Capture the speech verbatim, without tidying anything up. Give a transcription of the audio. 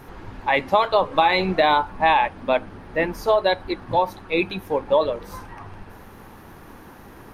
I thought of buying the hat but then saw that it cost eighty-four dollars.